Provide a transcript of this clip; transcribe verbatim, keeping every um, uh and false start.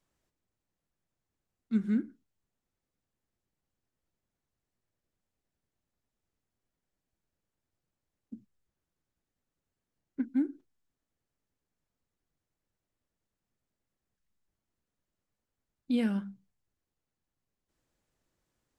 Mhm. Mhm. Ja.